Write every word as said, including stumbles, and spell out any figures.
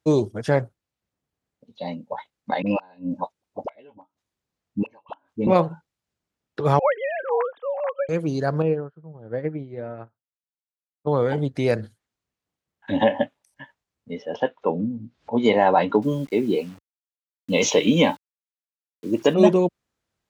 Ừ, vẽ tranh. Vẽ tranh, uầy, bạn là học học vẽ luôn hả? Mình học à, mình học Vâng. à? Tự học. Vẽ vì đam mê thôi chứ không phải vẽ vì, ờ không phải vẽ vì tiền. Vậy sở thích cũng ủa, vậy là bạn cũng, kiểu, dạng nghệ sĩ nhỉ? Kiểu, cái tính Ừ, á. tôi